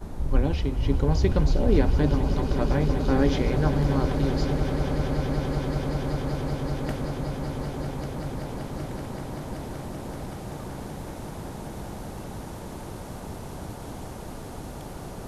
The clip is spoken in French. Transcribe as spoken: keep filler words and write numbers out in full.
Voilà, j'ai j'ai commencé comme ça et après dans, dans le travail, dans le travail j'ai énormément appris aussi.